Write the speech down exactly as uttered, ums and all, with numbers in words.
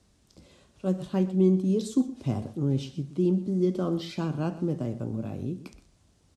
Roedd rhaid mynd i'r swper, ond wnes i ddim byd ond siarad, meddai fy ngwraig.